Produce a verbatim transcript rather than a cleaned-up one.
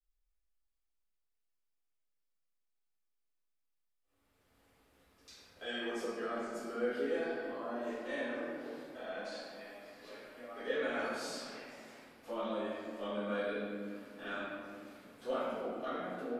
Hey, what's up guys, it's Berg here. I am at the Game House. Finally, finally made it. Um, do I have to walk? I don't have to walk.